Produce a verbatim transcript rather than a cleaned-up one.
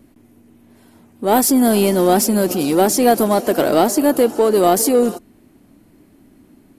わしの家のわしの木にわしが止まったから、わしが鉄砲でわしを撃った。